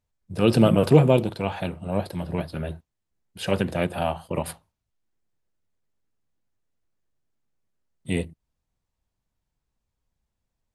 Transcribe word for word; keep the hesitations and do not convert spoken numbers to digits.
انت قلت م- مطروح برضه اقتراح حلو، انا رحت مطروح زمان، الشواطئ بتاعتها خرافه. ايه؟